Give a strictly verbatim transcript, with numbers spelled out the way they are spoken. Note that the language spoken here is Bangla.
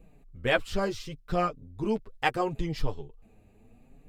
ব্যবসায় শিক্ষা গ্রুপ অ্যাকাউন্টিং সহ